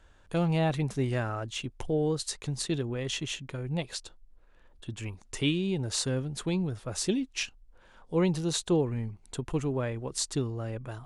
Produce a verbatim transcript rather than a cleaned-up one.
Going out into the yard, she paused to consider where she should go next. To drink tea in the servants' wing with Vassilitch, or into the storeroom to put away what still lay about.